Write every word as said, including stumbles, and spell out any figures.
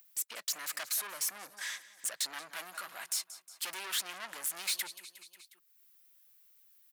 Bezpieczne w kapsule snu. Zaczynam panikować. Kiedy już nie mogę znieść...